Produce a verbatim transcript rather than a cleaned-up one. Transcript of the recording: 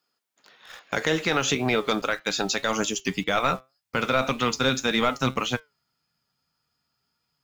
Aquell que no signi el contracte sense causa justificada perdrà tots els drets derivats del procés.